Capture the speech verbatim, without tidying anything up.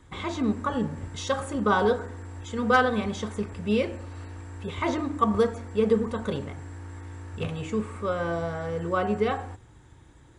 حجم قلب الشخص البالغ، شنو بالغ يعني الشخص الكبير، في حجم قبضة يده تقريبا. يعني شوف الوالدة